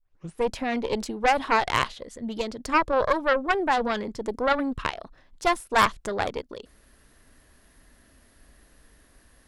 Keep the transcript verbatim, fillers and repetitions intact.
They turned into red-hot ashes and began to topple over one by one into the glowing pile. Jess laughed delightedly.